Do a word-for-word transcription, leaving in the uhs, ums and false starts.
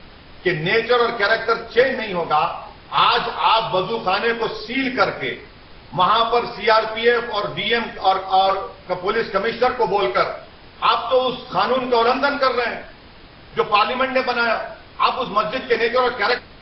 कि नेचर और character change नहीं होगा। आज आप वजूखाने को सील करके वहां पर सीआरपीएफ और डीएम और, और पुलिस कमिश्नर को बोलकर आप तो उस कानून का उल्लंघन कर रहे हैं जो पार्लियामेंट ने बनाया। आप उस मस्जिद के नेचर और कैरेक्टर